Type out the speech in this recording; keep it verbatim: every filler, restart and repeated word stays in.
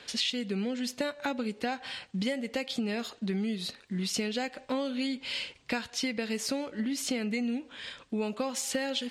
chez de Montjustin à Brita, bien des taquineurs de Muse, Lucien Jacques, Henri Cartier-Beresson, Lucien Desnoux ou encore Serge